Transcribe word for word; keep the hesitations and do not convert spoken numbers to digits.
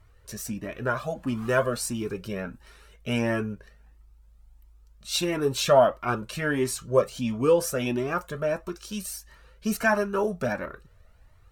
to see that. And I hope we never see it again. And Shannon Sharpe, I'm curious what he will say in the aftermath, but he's he's got to know better.